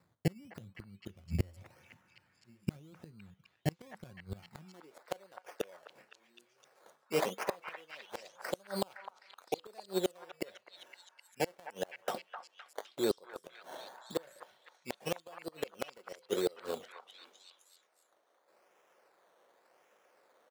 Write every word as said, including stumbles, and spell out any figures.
お兄ちゃん気に入ってたんで、まあ要するにお父さんにはあんまり好かれなくて、要するに期待されないで、そのままお寺に入れられて坊さんになるということです。で、まあ、この番組でも何度かやってるように、